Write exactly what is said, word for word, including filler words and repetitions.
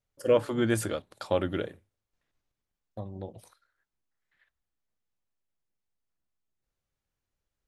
トラフグですが変わるぐらい。あの、